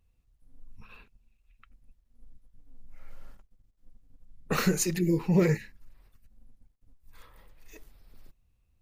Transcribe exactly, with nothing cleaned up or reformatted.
C'est tout, ouais.